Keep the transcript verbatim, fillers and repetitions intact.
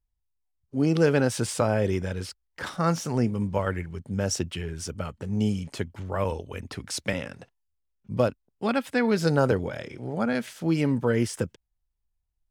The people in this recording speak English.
We live in a society that is constantly bombarded with messages about the need to grow and to expand. But what if there was another way? What if we embrace the